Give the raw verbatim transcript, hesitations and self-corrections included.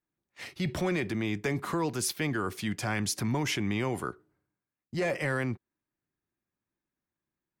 He pointed to me, then curled his finger a few times to motion me over. Yeah, Aaron.